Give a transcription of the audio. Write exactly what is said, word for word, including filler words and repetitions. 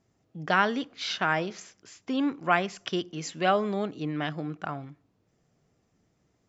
Garlic Chives Steamed Rice Cake is well known in my hometown